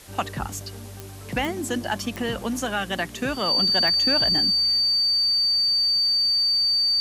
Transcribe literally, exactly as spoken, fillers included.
Podcast. Quellen sind Artikel unserer Redakteure und Redakteurinnen.